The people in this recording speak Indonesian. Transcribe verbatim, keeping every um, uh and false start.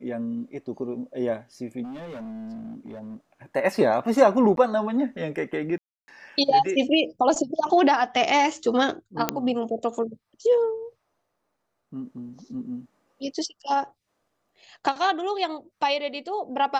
yang itu kurum ya C V-nya yang yang T S ya apa sih aku lupa namanya yang kayak kayak gitu. Iya Jadi, C V kalau C V aku udah A T S cuma mm, aku bingung portofolio. Mm, mm, mm, mm. Itu sih Kak. Kakak dulu yang Pyred itu berapa